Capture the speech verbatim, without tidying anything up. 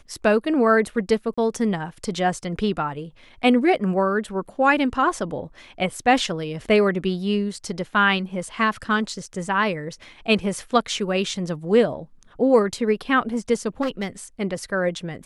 Spoken words were difficult enough to Justin Peabody, and written words were quite impossible, especially if they were to be used to define his half-conscious desires and his fluctuations of will, or to recount his disappointments and discouragements.